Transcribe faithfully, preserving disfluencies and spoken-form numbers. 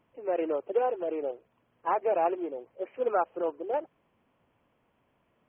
መሪ ነው፣ ትዳር መሪ ነው፣ ሀገር አልሚ ነው። እሱን ማፍነውብናል።